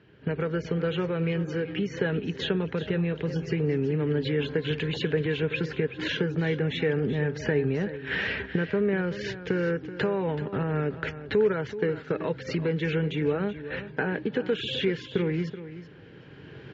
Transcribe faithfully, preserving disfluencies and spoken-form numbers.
Naprawdę sondażowa między PiS-em i trzema partiami opozycyjnymi. Mam nadzieję, że tak rzeczywiście będzie, że wszystkie trzy znajdą się w Sejmie. Natomiast to, która z tych opcji będzie rządziła, i to też jest truizm.